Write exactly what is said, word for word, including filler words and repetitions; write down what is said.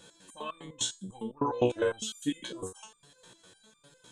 finds the world has feet of